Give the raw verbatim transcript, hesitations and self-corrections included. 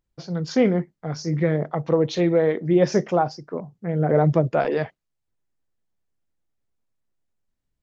en el cine, así que aproveché y ve- vi ese clásico en la gran pantalla.